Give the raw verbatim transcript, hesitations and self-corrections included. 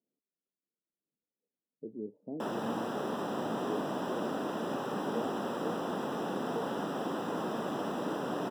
It was fun.